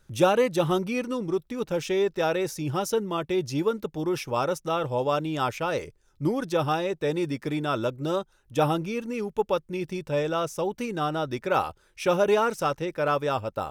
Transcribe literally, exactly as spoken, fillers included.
જ્યારે જહાંગીરનું મૃત્યુ થશે ત્યારે સિંહાસન માટે જીવંત પુરુષ વારસદાર હોવાની આશાએ, નૂરજહાંએ તેની દીકરીના લગ્ન જહાંગીરની ઉપપત્નીથી થયેલા સૌથી નાના દીકરા શહરયાર સાથે કરાવ્યા હતા.